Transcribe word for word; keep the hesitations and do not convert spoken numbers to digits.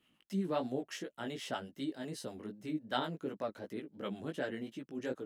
ती वा मोक्ष आनी शांती आनी समृध्दी दान करपाखातीर ब्रह्मचारिणीची पुजा करतात.